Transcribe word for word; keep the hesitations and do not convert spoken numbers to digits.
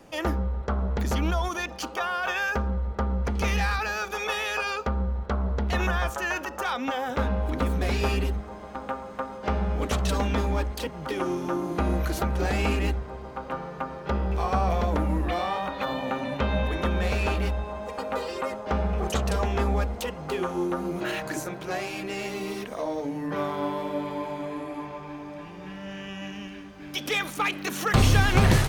Cause you know that you gotta get out of the middle and rise to the top now. When you've made it, won't you tell me what to do? Cause I played it all wrong. When you made it, won't you tell me what to do? Cause I'm playing it all wrong. You can't fight the friction.